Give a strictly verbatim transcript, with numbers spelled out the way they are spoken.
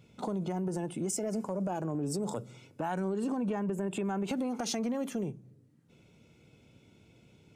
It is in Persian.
کنی گند بزنه تو یه سری از این کارا برنامه‌ریزی میخواد. برنامه‌ریزی کنی گند بزنه توی مملکت، این قشنگی نمیتونی.